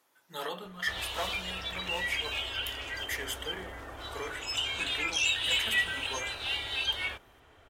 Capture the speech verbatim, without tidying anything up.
Народы наших стран имеют много общего: общую историю, кровь, культуру и общественный уклад.